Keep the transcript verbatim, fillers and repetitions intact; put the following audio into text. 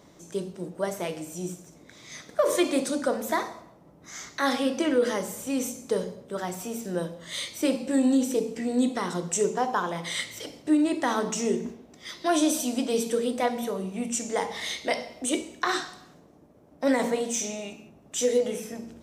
C'était pourquoi ça existe. Pourquoi vous faites des trucs comme ça? Arrêtez le raciste, le racisme. C'est puni, c'est puni par Dieu, pas par là. C'est puni par Dieu. Moi, j'ai suivi des story time sur YouTube là. Mais je, ah, on a failli tirer dessus.